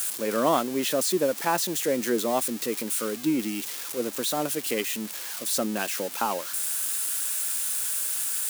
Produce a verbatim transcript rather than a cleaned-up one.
Later on, we shall see that a passing stranger is often taken for a deity or the personification of some natural power.